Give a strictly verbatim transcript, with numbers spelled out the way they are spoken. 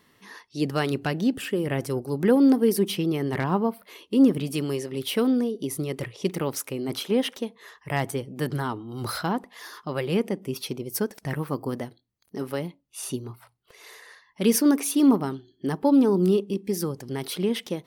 едва не погибший ради углубленного изучения нравов и невредимо извлеченный из недр хитровской ночлежки ради дна МХАТ в лето тысяча девятьсот второго года. В. Симов. Рисунок Симова напомнил мне эпизод в ночлежке,